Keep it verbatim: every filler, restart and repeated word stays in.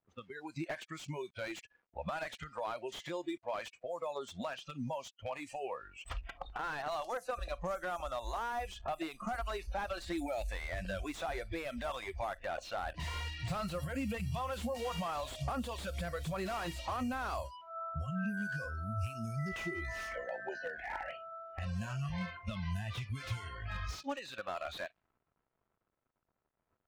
The beer with the extra smooth taste, Labatt Extra Dry, will still be priced four dollars less than most twenty-fours. Hi, hello. We're filming a program on the lives of the incredibly fabulously wealthy, and uh, we saw your B M W parked outside. Tons of really big bonus reward miles until September twenty-ninth on Now. One year ago, he learned the truth. You're a wizard, Harry. And now, the magic returns. What is it about us, Ed?